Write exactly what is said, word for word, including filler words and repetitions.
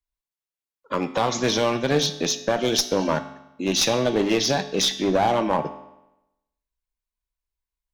Amb tals desordres es perd l'estómac, i això en la vellesa és cridar a la mort.